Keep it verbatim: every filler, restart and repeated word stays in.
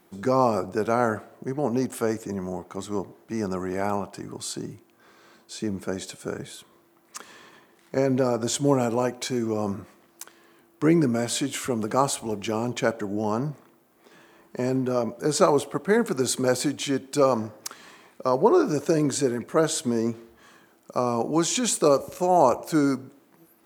God, that our we won't need faith anymore because we'll be in the reality. We'll see, see him face to face. And uh, this morning I'd like to um, bring the message from the Gospel of John, chapter one. And um, as I was preparing for this message, it um, uh, one of the things that impressed me uh, was just the thought through